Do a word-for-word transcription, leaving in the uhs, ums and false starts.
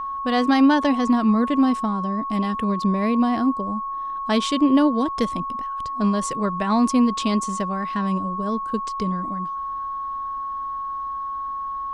But as my mother has not murdered my father and afterwards married my uncle, I shouldn't know what to think about, unless it were balancing the chances of our having a well-cooked dinner or not.